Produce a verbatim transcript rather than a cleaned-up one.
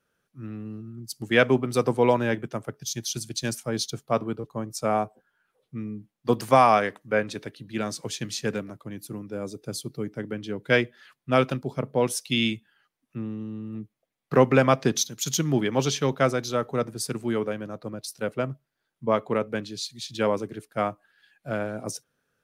Więc mówię, ja byłbym zadowolony, jakby tam faktycznie trzy zwycięstwa jeszcze wpadły do końca, do dwa, jak będzie taki bilans osiem siedem na koniec rundy A Z S-u, to i tak będzie ok. No ale ten Puchar Polski mm, problematyczny, przy czym mówię, może się okazać, że akurat wyserwują, dajmy na to mecz z Treflem, bo akurat będzie się działa zagrywka e, A Z